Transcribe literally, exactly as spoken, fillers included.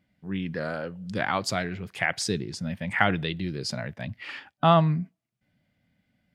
read uh, The Outsiders with Cap Cities, and they think, how did they do this and everything. Um,